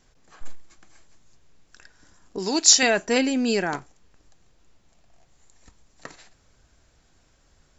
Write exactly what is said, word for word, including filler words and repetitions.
лучшие отели мира